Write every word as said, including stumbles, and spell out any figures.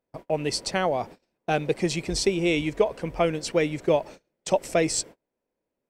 on this tower, um, because you can see here you've got components where you've got top face